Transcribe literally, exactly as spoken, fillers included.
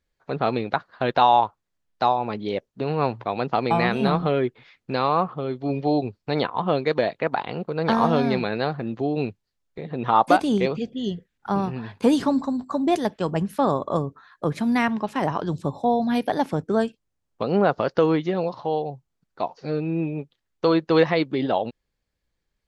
Bánh phở miền Bắc hơi to, to mà dẹp đúng không, còn bánh phở miền Ờ thế Nam nó hả? hơi nó hơi vuông vuông, nó nhỏ hơn, cái bề cái bản của nó nhỏ hơn nhưng À, mà nó hình vuông, cái hình hộp thế á thì kiểu. thế thì Ừ. ờ thế thì không không không biết là kiểu bánh phở ở ở trong Nam có phải là họ dùng phở khô không hay vẫn là phở tươi? Vẫn là phở tươi chứ không có khô. Còn ừ, tôi tôi hay bị lộn